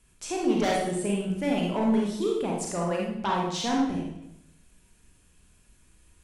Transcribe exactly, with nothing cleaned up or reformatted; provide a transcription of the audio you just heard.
Timmy does the same thing, only he gets going by jumping.